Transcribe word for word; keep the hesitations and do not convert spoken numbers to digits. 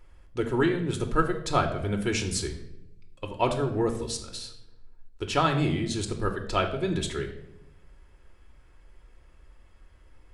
The Korean is the perfect type of inefficiency, of utter worthlessness. The Chinese is the perfect type of industry,